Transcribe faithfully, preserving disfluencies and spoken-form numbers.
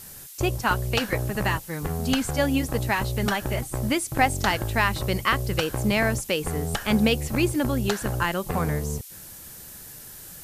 TikTok favorite for the bathroom. Do you still use the trash bin like this? This press-type trash bin activates narrow spaces and makes reasonable use of idle corners.